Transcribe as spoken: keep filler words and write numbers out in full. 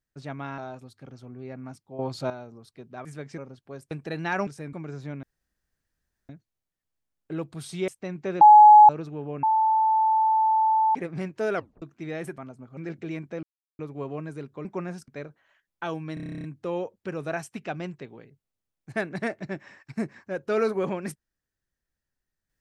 las llamadas, los que resolvían más cosas, los que daban satisfacción de respuesta, entrenaron en conversaciones. Lo pusieron asistente de los huevones. Incremento de la productividad de las mejores del cliente, los huevones del call con ese sector aumentó, pero drásticamente, güey. Todos los huevones